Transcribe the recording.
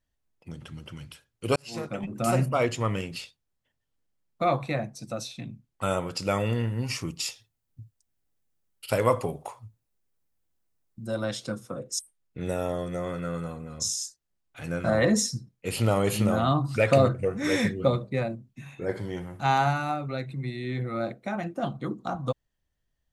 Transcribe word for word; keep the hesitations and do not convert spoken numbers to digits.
Muito, muito, muito. Eu tô assistindo até Puta, muito então. sci-fi ultimamente. Qual que é que você tá assistindo? Ah, vou te dar um, um chute. Saiu há pouco. The Last of Us. Não, não, não, não, não. Ainda não. É esse? Esse não, esse não. Não? Black Qual, Mirror, Black Mirror, qual que é? Black Mirror. Ah, Black Mirror. É. Cara, então, eu adoro.